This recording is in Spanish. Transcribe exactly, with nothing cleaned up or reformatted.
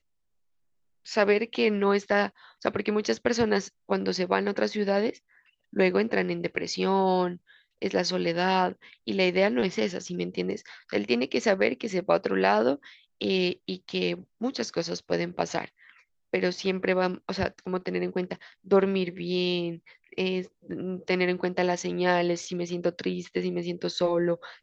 saber que no está, o sea, porque muchas personas cuando se van a otras ciudades, luego entran en depresión, es la soledad, y la idea no es esa, ¿si me entiendes? O sea, él tiene que saber que se va a otro lado eh, y que muchas cosas pueden pasar, pero siempre va, o sea, como tener en cuenta dormir bien, es, mm, tener en cuenta las señales, si me siento triste, si me siento solo,